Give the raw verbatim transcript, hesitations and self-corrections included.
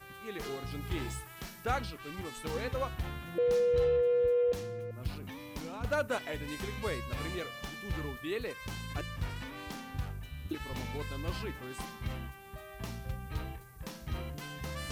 или Origin Case. Также, помимо всего этого, нажим. Да-да-да, это не кликбейт. Например, ютуберу Вели или промокод на ножи, то есть